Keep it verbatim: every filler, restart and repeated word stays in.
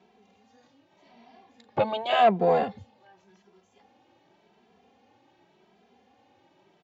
поменяй обои